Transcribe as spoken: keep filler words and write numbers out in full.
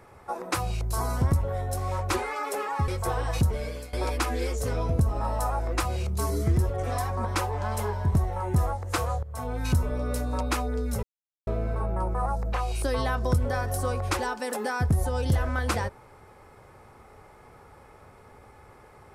Soy la bondad, soy la verdad, soy la maldad.